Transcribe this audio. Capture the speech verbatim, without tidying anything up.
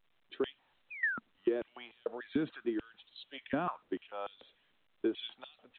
Yet we have resisted the urge to speak out because this is not the